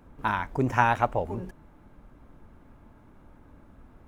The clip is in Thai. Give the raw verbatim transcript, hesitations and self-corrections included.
อ่าคุณทาครับผม